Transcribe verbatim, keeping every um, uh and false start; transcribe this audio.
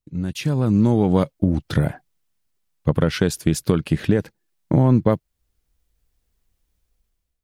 начало нового утра. По прошествии стольких лет он по